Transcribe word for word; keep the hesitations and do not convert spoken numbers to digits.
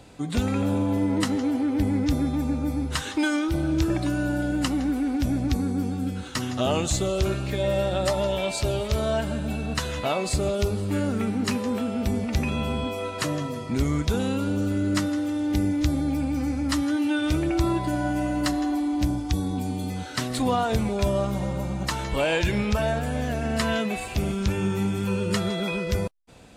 nous deux, un seul cœur, un seul rêve, un seul feu. Nous deux, nous deux, toi et moi, près du même feu.